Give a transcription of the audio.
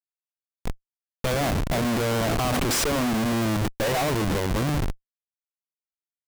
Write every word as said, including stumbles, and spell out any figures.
And uh, after selling the housing building,